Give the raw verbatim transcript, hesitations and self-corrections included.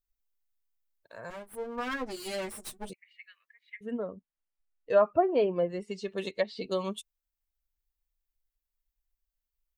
Ave Maria, esse tipo de castigo eu nunca tive, não. Eu apanhei, mas esse tipo de castigo eu não tive.